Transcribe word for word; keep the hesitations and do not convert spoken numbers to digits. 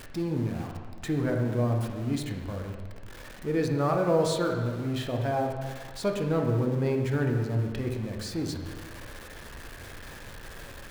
fifteen now, two having gone for the Eastern party. It is not at all certain that we shall have such a number when the main journey is undertaken next season.